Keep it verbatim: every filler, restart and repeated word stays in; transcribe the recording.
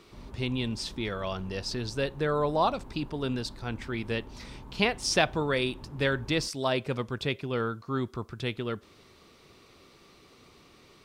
opinion sphere on this is that there are a lot of people in this country that can't separate their dislike of a particular group or particular